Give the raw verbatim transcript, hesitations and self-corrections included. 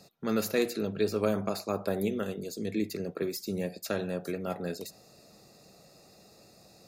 Мы настоятельно призываем посла Танина незамедлительно провести неофициальное пленарное заседание.